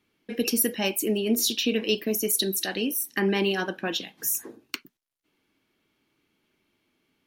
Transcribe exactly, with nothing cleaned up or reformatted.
He participates in the Institute of Ecosystem Studies and many other projects.